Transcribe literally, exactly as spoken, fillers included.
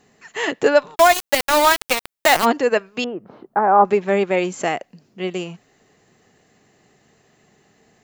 To the point that no one can step onto the beach. I- I'll be very, very sad, really.